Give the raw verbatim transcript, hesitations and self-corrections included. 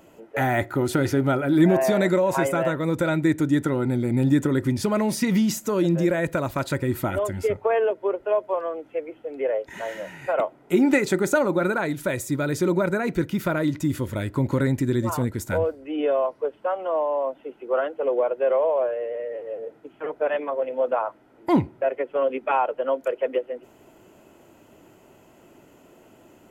Ecco, cioè l'emozione eh, grossa è stata quando te l'hanno detto dietro nel, nel dietro le quinte. Insomma, non si è visto in diretta la faccia che hai fatto. Non si è, quello purtroppo non si è visto in diretta, però. E invece quest'anno lo guarderai il festival, e se lo guarderai, per chi farai il tifo fra i concorrenti dell'edizione di quest'anno? Oddio, quest'anno sì, sicuramente lo guarderò e tiferò per Emma con i Modà, mm. perché sono di parte, non perché abbia sentito.